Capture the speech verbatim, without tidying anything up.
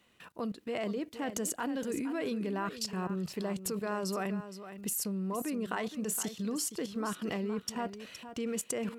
Und wer erlebt hat, dass andere über ihn gelacht haben, vielleicht sogar so ein bis zum Mobbing reichendes sich lustig machen erlebt hat, dem ist der